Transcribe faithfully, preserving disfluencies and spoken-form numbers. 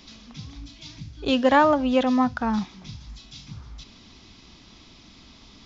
играла в ермака